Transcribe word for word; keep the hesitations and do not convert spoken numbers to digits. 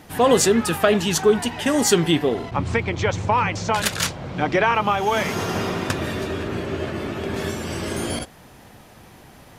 follows him to find he's going to kill some people. I'm thinking just fine, son. Now get out of my way.